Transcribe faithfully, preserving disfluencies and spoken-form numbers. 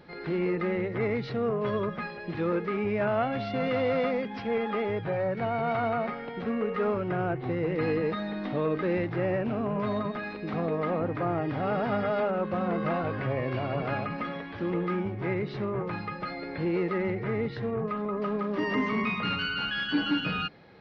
ফিরে এসো যদি আসে ছেলেবেলা, দুজনাতে হবে যেন ঘর বাঁধা বাঁধা খেলা। তুমি এসো ফিরে এসো।